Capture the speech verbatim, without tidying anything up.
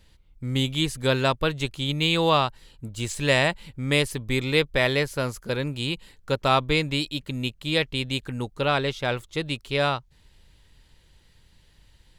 मिगी इस गल्ला पर जकीन नेईं होआ जिसलै में इस बिरले पैह्‌ले संस्करण गी कताबें दी इक निक्की हट्टी दी इक नुक्करा आह्‌ले शैल्फ च दिक्खेआ।